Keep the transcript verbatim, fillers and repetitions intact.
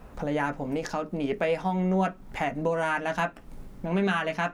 ภรรยาผมนี่เขาหนีไปห้องนวดแผนโบราณแล้วครับยังไม่มาเลยครับ